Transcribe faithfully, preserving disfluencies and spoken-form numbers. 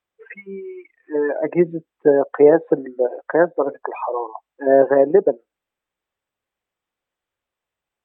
في آه، أجهزة آه، قياس ال- قياس درجة الحرارة، آه، غالبا